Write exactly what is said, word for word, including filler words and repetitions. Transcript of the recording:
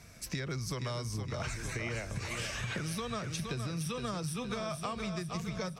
Iar în zona Azuga. În zona, citez, în zona Azuga am identificat